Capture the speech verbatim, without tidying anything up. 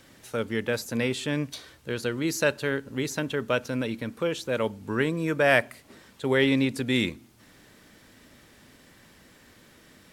of your destination, there's a resetter, recenter button that you can push that'll bring you back to where you need to be.